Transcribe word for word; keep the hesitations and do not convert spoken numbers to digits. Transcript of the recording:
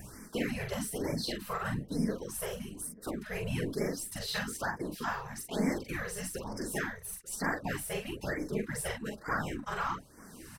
They're your destination for unbeatable savings, from premium gifts to show-stopping flowers and irresistible desserts. Start by saving thirty-three percent with Prime on all